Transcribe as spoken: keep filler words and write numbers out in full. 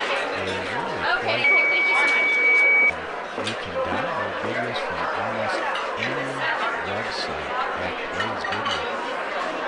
Okay, cool. Thank you so much. You can download videos from almost any website that plays video.